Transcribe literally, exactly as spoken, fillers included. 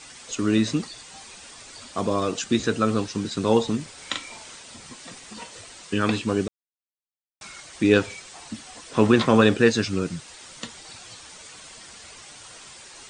zu releasen. Aber das Spiel ist jetzt langsam schon ein bisschen draußen. Wir haben sich mal gedacht, wir probieren es mal bei den PlayStation-Leuten.